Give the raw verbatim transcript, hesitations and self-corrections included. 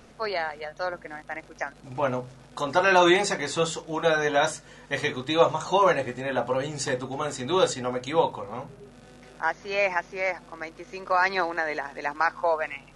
y a, y a todos los que nos están escuchando. Bueno, contarle a la audiencia que sos una de las ejecutivas más jóvenes que tiene la provincia de Tucumán, sin duda, si no me equivoco, ¿no? Así es, así es, con veinticinco años, una de las de las más jóvenes